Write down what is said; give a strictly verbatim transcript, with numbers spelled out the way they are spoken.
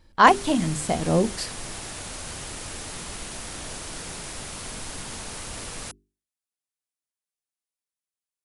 I can, said Oakes.